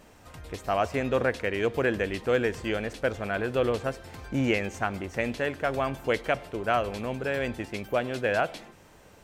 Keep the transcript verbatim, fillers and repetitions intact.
que estaba siendo requerido por el delito de lesiones personales dolosas, y en San Vicente del Caguán fue capturado un hombre de veinticinco años de edad